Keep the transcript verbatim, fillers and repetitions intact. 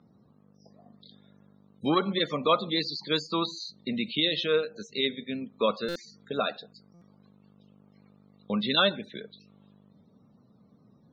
wurden wir von Gott und Jesus Christus in die Kirche des ewigen Gottes geleitet und hineingeführt.